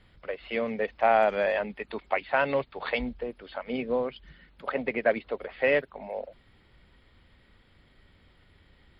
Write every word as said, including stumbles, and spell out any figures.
presión de estar ante tus paisanos, tu gente, tus amigos, tu gente que te ha visto crecer, como...